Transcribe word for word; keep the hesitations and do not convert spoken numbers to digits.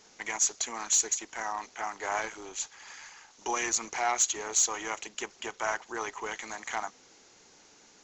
against a two hundred sixty pound pound guy who's blazing past you, so you have to get get back really quick and then kind of